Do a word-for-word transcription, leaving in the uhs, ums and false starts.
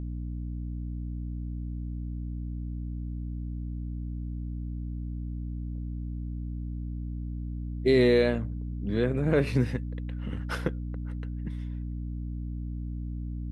É, verdade, né?